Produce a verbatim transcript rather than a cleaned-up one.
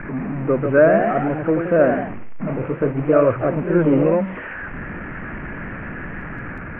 dobře a dneska už se, nebo co se dělalo špatně, se změnilo.